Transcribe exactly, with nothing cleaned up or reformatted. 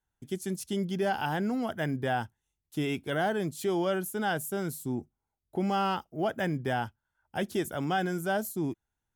rikicin cikin gida a hannun waɗanda ke iƙirarin cewar suna son su kuma waɗanda ake tsammanin za su